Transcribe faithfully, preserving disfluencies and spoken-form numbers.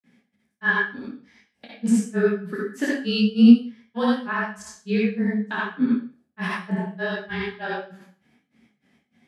Um, and so recently, one last year, um, I had a kind of